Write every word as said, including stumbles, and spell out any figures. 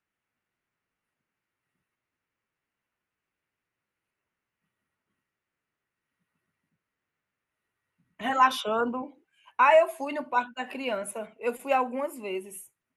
Relaxando. Ah, eu fui no parque da criança. Eu fui algumas vezes.